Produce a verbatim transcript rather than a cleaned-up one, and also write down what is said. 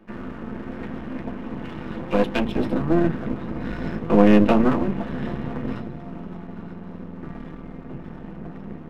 Last bench is down there. Away in down that one.